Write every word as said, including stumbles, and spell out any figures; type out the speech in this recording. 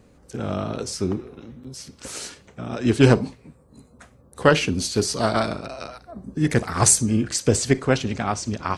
uh, so uh, if you have questions, just uh, you can ask me specific questions. You can ask me after.